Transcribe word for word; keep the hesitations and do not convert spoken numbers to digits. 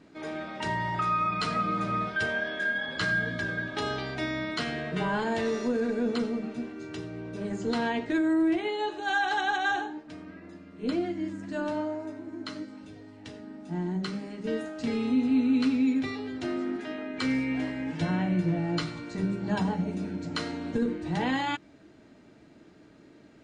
My world is like a river, it is dark and it is deep. Night after night, the past